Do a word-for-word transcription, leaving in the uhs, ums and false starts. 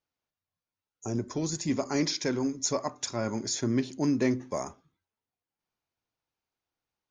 Eine positive Einstellung zur Abtreibung ist für mich undenkbar.